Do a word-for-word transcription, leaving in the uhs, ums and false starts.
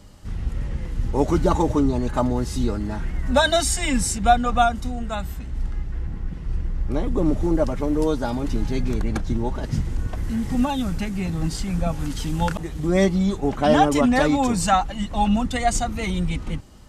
okujjako okunyanika mu nsi yonna bano sinsi bano bantu nga ffe naye gwe mukunda batondowoozamu nti ntegeera ebikiriwo kati nkumanyi otegeera onsinga buli kimu lweri okayana lwa taito nebuuza omuntu eyasaveeyingidde